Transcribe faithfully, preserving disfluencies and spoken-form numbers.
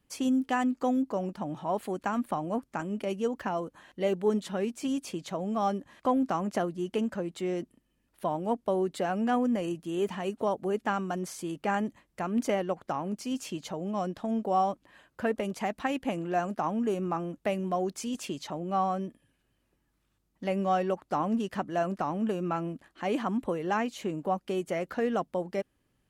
千間公共同可負擔房屋等嘅要求嚟換取支持草案，工黨就已經拒絕。房屋部長歐尼爾喺國會答問時間感謝綠黨支持草案通過，佢並且批評兩黨聯盟並冇支持草案。另外，綠黨以及兩黨聯盟喺坎培拉全國記者俱樂部嘅